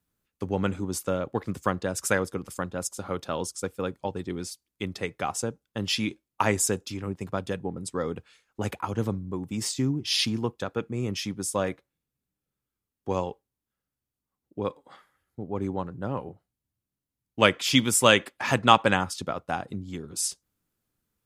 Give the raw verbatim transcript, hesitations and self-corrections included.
the woman who was the working at the front desk, because I always go to the front desks of hotels because I feel like all they do is intake gossip. And she, I said, do you know anything about Dead Woman's Road? Like out of a movie, Stu, she looked up at me and she was like, well, well, what do you want to know? Like she was like, had not been asked about that in years.